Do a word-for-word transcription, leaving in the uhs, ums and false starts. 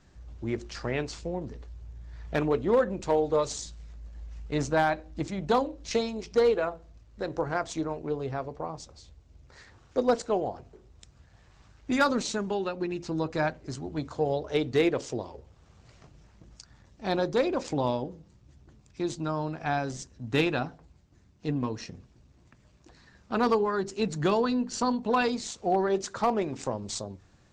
We have transformed it. And what Jordan told us is that if you don't change data, then perhaps you don't really have a process. But let's go on. The other symbol that we need to look at is what we call a data flow. And a data flow is known as data in motion. In other words, it's going someplace or it's coming from some